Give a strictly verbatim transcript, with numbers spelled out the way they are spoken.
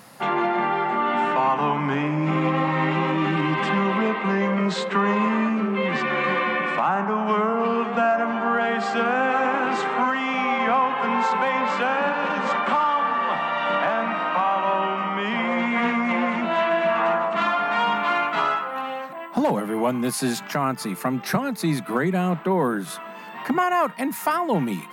Follow me to rippling streams, find a world that embraces free open spaces. Come and follow me. Hello everyone, this is Chauncey from Chauncey's Great Outdoors. Come on out and follow me.